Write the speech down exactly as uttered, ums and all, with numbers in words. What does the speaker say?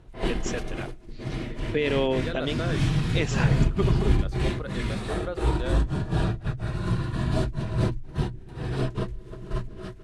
etcétera. Pero ya también... Exacto. En las compras, en las compras pues ya...